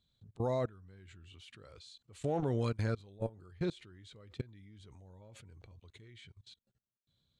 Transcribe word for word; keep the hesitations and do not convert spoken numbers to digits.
broader measures of stress. The former one has a longer history, so I tend to use it more often in publications.